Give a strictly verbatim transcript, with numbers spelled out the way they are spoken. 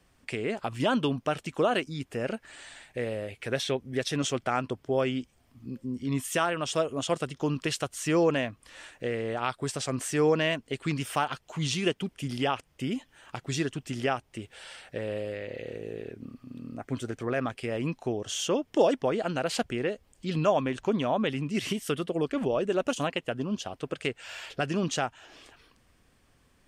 che, avviando un particolare iter, eh, che adesso vi accenno soltanto, puoi iniziare una, so- una sorta di contestazione eh, a questa sanzione e quindi far acquisire tutti gli atti, acquisire tutti gli atti eh, appunto del problema che è in corso, puoi poi andare a sapere il nome, il cognome, l'indirizzo, tutto quello che vuoi della persona che ti ha denunciato, perché la denuncia